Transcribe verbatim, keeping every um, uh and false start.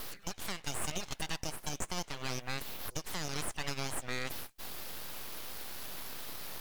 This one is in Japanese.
リキさんと一緒にお届けしていきたいと思います。リキさんよろしくお願いします。